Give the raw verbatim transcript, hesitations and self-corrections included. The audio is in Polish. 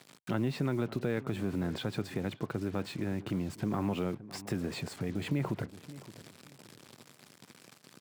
A nie się nagle tutaj jakoś wywnętrzać, otwierać, pokazywać, kim jestem, a może wstydzę się swojego śmiechu. Tak.